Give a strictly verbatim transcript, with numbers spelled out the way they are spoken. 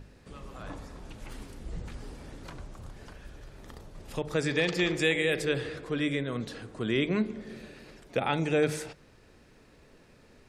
Frau Präsidentin, sehr geehrte Kolleginnen und Kollegen! Der Angriff